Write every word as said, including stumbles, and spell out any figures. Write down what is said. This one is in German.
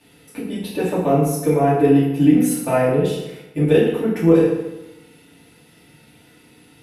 Das Gebiet der Verbandsgemeinde liegt linksrheinisch im Weltkulturerbe